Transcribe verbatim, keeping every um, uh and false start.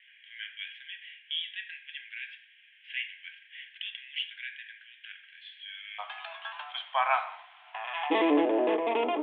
двумя пальцами, и тэппинг будем играть средний пальцем. Кто-то может играть тэппинг вот так, то есть... То есть по-разному.